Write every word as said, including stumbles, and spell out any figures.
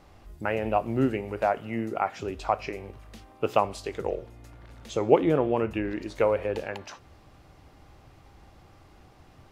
may end up moving without you actually touching the thumbstick at all. So what you're going to want to do is go ahead and